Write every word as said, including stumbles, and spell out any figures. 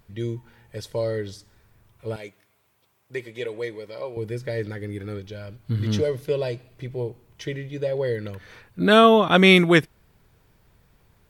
do as far as like they could get away with, oh, well, this guy is not going to get another job. Mm-hmm. Did you ever feel like people treated you that way or no? No, I mean, with